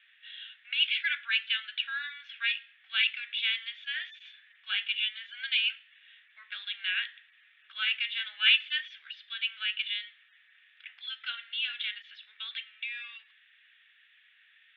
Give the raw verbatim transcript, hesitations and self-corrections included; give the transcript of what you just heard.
Make sure to break down the terms, right? Glycogenesis, glycogen is in the name, we're building that. Glycogenolysis, we're splitting glycogen. Gluconeogenesis, we're building new